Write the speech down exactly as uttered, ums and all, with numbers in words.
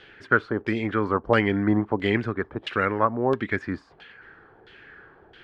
especially if the Angels are playing in meaningful games, he'll get pitched around a lot more because he's